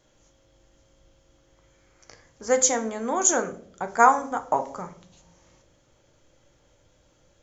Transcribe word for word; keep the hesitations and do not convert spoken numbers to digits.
зачем мне нужен аккаунт на okko